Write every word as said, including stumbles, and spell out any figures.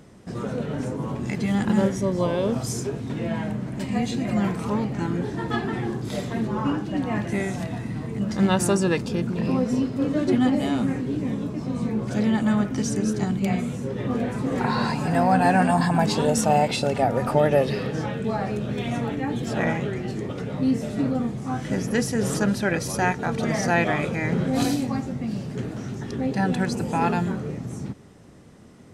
I do not know. Are those the loaves? I usually can unfold them. Unless those are the kidneys. I do not know. I do not know what this is down here. Uh, you know what? I don't know how much of this I actually got recorded. Sorry. Because this is some sort of sack off to the side right here. Down towards the bottom.